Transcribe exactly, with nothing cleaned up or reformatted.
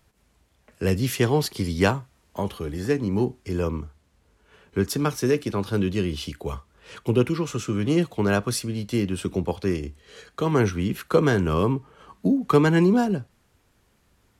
la différence qu'il y a entre les animaux et l'homme. Le Tzemar Tzedek est en train de dire ici quoi ? Qu'on doit toujours se souvenir qu'on a la possibilité de se comporter comme un juif, comme un homme ou comme un animal.